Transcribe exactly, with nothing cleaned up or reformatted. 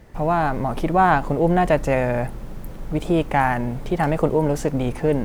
เพราะว่าหมอคิดว่าคุณอุ้มน่าจะเจอวิธีการที่ทำให้คุณอุ้มรู้สึกดีขึ้น